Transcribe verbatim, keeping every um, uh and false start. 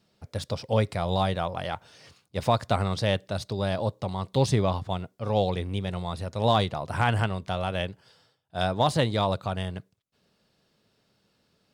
tuossa oikealla laidalla ja, ja faktahan on se, että tässä tulee ottamaan tosi vahvan roolin nimenomaan sieltä laidalta. Hänhän on tällainen äh, vasenjalkainen